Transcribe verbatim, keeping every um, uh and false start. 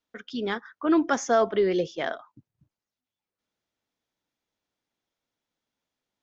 neoyorquina con un pasado privilegiado.